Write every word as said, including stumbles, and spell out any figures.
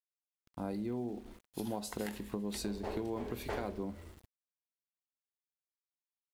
Aí eu vou mostrar aqui para vocês aqui o amplificador.